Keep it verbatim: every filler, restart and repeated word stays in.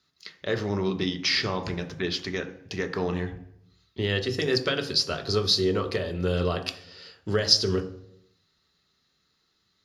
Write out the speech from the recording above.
Everyone will be chomping at the bit to get to get going here. Yeah, do you think there's benefits to that? Because obviously you're not getting the like rest and re-